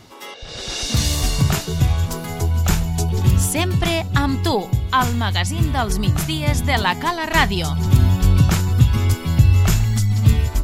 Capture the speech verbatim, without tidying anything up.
Sempre amb tu, el magazín dels migdies de la Cala Ràdio.